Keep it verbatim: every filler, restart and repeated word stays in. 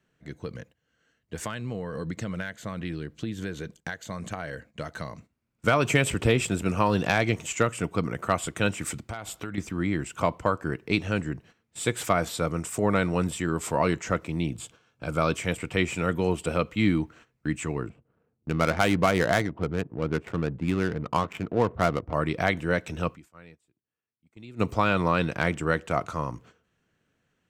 equipment. To find more or become an Axon dealer, please visit axon tire dot com. Valley Transportation has been hauling ag and construction equipment across the country for the past thirty-three years. Call Parker at eight hundred, six five seven, four nine one zero for all your trucking needs. At Valley Transportation, our goal is to help you reach yours. No matter how you buy your ag equipment, whether it's from a dealer, an auction, or a private party, AgDirect can help you finance it. You can even apply online at ag direct dot com.